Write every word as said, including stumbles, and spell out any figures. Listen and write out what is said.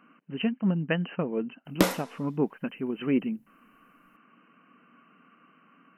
The gentleman bent forward and looked up from a book that he was reading.